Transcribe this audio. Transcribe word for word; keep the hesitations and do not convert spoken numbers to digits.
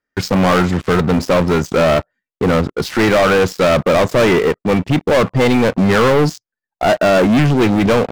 some artists refer to themselves as, uh, you know, street artists. Uh, but I'll tell you, it, when people are painting murals, uh, uh, usually we don't